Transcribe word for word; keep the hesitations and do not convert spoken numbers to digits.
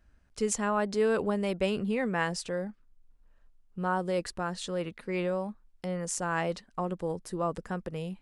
"'Tis how I do it when they bain't here, master," mildly expostulated Creedle, in an aside audible to all the company.